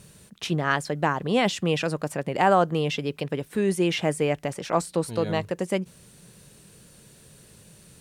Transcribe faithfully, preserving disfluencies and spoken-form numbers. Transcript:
csinálsz, vagy bármi ilyesmi, és azokat szeretnéd eladni, és egyébként vagy a főzéshez értesz, és azt osztod Igen. meg. Tehát ez egy